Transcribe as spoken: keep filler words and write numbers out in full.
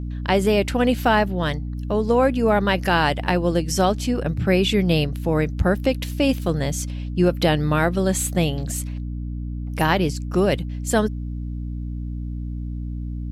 Isaiah twenty-five one. O Lord, you are my God. I will exalt you and praise your name, for in perfect faithfulness you have done marvelous things. God is good. Psalm